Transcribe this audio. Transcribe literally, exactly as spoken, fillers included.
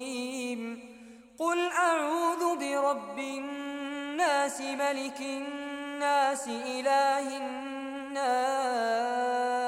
قل أعوذ برب الناس ملك الناس إله الناس